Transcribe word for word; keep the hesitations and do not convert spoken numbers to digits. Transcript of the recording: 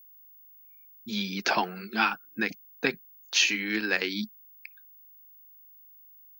兒童壓力的處理